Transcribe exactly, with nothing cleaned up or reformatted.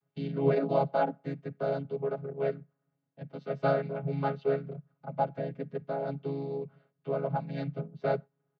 y luego aparte te pagan tus horas de vuelo. Entonces, ¿sabes? No es un mal sueldo, aparte de que te pagan tu, tu alojamiento. O sea,